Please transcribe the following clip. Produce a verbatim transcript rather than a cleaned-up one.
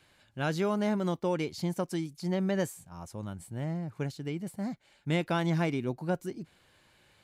ラジオネームの通り新卒いちねんめです。ああ、そうなんですね。フレッシュでいいですね。メーカーに入りろくがつ